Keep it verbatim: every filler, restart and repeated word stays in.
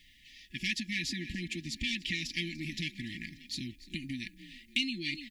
If I took the same approach with this podcast, I wouldn't be talking right now. So don't do that. Anyway.